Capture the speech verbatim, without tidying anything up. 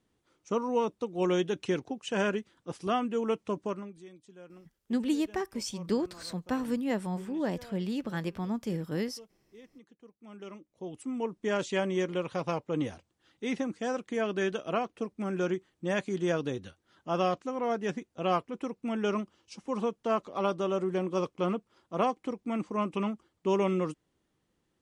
N'oubliez pas que si d'autres sont parvenus avant vous à être libres, indépendantes et heureuses, Azatlyk radiyasy Irakly türkmenleriň şu fursatdaky aladalar bilen gyzyklanıp Irak Türkmen frontunyň dolanýary